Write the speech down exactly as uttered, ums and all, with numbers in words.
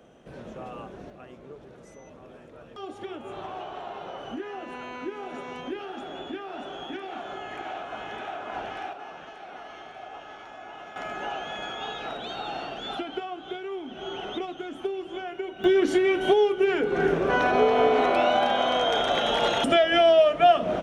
Za ai grupy wysokowe. Jest! Jest! Jest! Jest! Jest! Sedanteru! Protestusmen upp i